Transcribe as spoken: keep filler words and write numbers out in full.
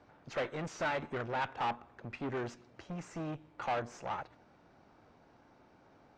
That's right, inside your laptop computer's P C card slot.